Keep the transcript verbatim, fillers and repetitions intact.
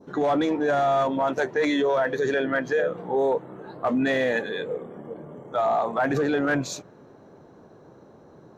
warning मान सकते हैं कि जो एंटी सोशल एलिमेंट्स है वो अपने एंटी सोशल एलिमेंट्स